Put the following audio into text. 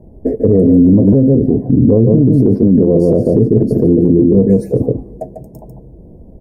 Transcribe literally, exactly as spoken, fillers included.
Реальной демократии должны быть слышны голоса всех представителей общества.